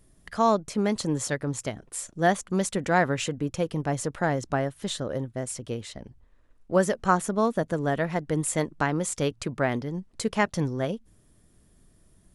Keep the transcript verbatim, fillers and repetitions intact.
called to mention the circumstance, lest Mister Driver should be taken by surprise by official investigation. Was it possible that the letter had been sent by mistake to Brandon, to Captain Lake?